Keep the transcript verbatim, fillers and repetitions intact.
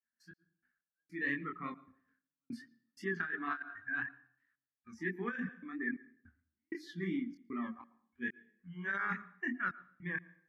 wieder hinbekommen. Und zielt halt immer, ja, passiert wohl, wenn man den Schließurlaub kriegt. Ja, mir